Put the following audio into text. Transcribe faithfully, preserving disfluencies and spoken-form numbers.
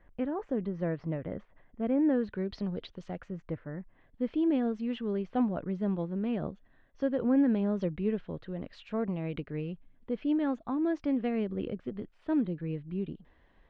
It also deserves notice that in those groups in which the sexes differ, the females usually somewhat resemble the males, so that when the males are beautiful to an extraordinary degree, the females almost invariably exhibit some degree of beauty.